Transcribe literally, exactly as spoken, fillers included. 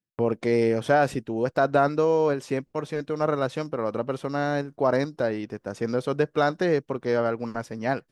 Porque, o sea, si tú estás dando el cien por ciento de una relación, pero la otra persona el cuarenta por ciento y te está haciendo esos desplantes, es porque hay alguna señal.